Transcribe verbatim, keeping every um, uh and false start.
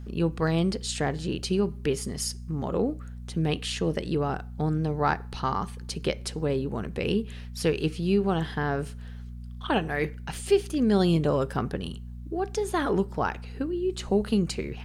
your brand strategy to your business model to make sure that you are on the right path to get to where you want to be. So if you want to have, I don't know, a fifty million dollars company, what does that look like? Who are you talking to?